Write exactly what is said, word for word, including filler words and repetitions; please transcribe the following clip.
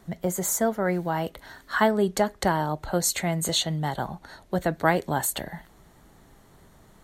is a silvery white, highly ductile post-transition metal with a bright luster.